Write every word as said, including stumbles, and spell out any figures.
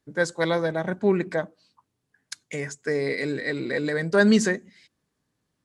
de escuelas de la República, este, el, el, el evento en MICE,